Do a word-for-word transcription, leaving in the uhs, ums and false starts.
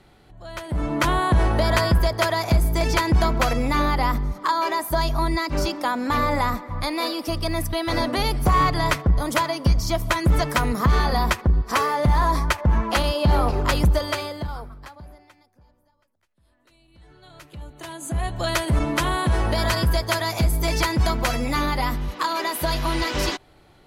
Pero hice todo este llanto por nada. Ahora soy una chica mala. And now you kicking and screaming a big toddler. Don't try to get your friends to come holla, holla. Ayo, I used to lay low. I wasn't in the clubs. Que otra se puede más. Pero hice todo este llanto por nada. Ahora soy una chica.